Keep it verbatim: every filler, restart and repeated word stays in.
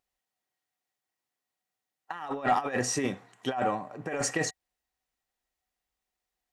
Ah, bueno, a ver, sí, claro, pero es que